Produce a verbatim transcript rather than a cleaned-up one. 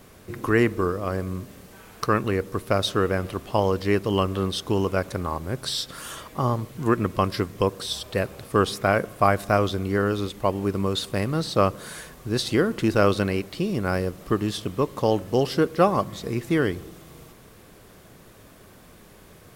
Graeber. I'm currently a professor of anthropology at the London School of Economics. Um, written a bunch of books. Debt, the first th- five thousand years is probably the most famous. Uh, this year, two thousand eighteen, I have produced a book called Bullshit Jobs, A Theory.